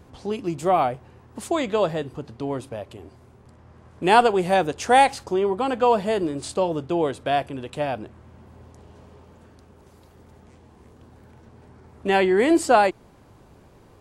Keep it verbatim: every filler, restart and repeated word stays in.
completely dry before you go ahead and put the doors back in. Now that we have the tracks clean, we're going to go ahead and install the doors back into the cabinet. Now your inside